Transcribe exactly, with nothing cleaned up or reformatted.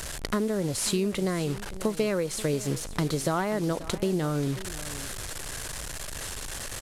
under an assumed name for various reasons and desire not to be known.